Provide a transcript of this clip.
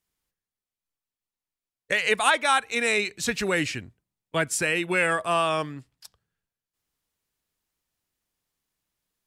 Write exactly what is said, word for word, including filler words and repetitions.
If I got in a situation, let's say, where um,